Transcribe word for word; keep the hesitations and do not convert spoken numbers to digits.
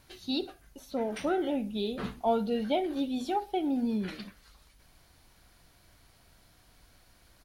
qui sont relégués en deuxième division féminine.